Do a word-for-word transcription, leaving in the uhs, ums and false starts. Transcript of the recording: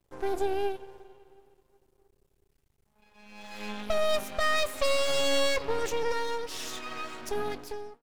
pretty. И спасибо же наш,